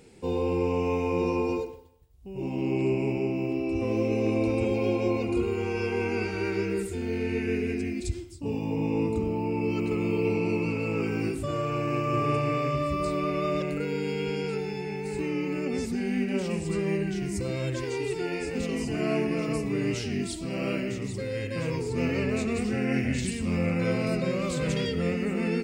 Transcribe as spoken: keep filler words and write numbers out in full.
She's